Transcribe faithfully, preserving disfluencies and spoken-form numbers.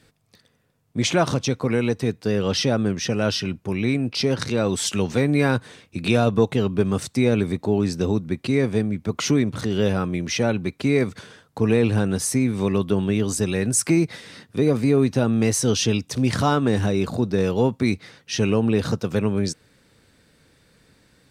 משלחת שכוללת את ראשי הממשלה של פולין, צ'כיה וסלובניה הגיעה הבוקר במפתיע לביקור הזדהות בקייב. הם ייפגשו עם בחירי הממשל בקייב, כולל הנשיא וולודומיר זלנסקי, ויביאו איתם מסר של תמיכה מהאיחוד האירופי. שלום לכתבנו במזרח.